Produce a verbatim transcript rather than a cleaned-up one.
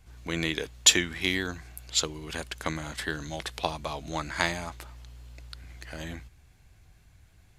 we need a two here, so we would have to come out here and multiply by one half. Okay.